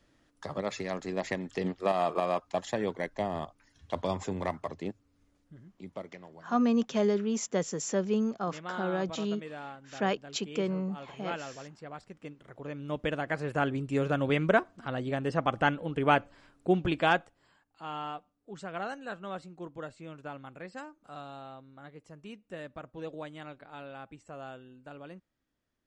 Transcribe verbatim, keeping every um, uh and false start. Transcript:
que a veure si els hi deixem temps d'adaptar-se, jo crec que, que poden fer un gran partit. I per què no guanyar? How many calories does a serving of Karachi fried chicken have? El València Bàsquet, que recordem no perd de casa des del vint-i-dos de novembre a la Lliga Endesa, per tant, un rival complicat. Uh, us agraden les noves incorporacions del Manresa, uh, en aquest sentit, uh, per poder guanyar el, a la pista del, del València?